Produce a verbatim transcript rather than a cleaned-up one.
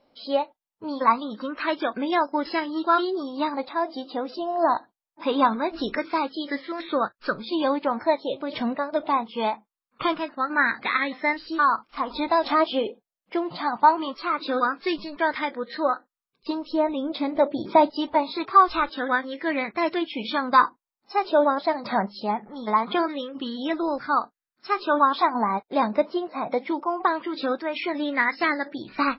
天，米兰已经太久没有过像伊瓜因一样的超级球星了，培养了几个赛季的苏索总是有种刻铁不成钢的感觉。看看皇马的阿森西奥才知道差距。中场方面，恰球王最近状态不错，今天凌晨的比赛基本是靠恰球王一个人带队取胜的。恰球王上场前，米兰正零比一落后，恰球王上来两个精彩的助攻，帮助球队顺利拿下了比赛。